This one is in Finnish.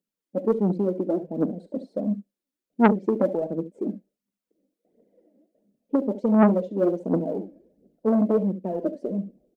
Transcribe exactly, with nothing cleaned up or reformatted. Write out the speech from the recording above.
ja pysyn silti vahvana uskossaan. Juuri sitä tarvitsin. Lopuksi Maijos vielä sanoi, olen tehnyt päätökseni.